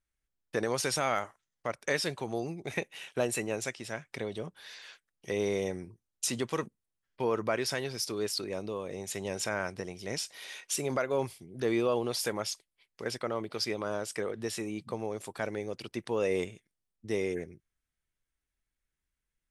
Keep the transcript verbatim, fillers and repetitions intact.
Tenemos esa parte, eso en común, la enseñanza quizá, creo yo. Em, sí, yo por, por varios años estuve estudiando enseñanza del inglés. Sin embargo, debido a unos temas pues económicos y demás, creo decidí como enfocarme en otro tipo de, de,